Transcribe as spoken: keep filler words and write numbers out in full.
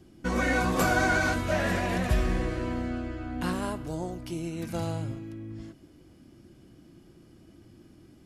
I won't give up.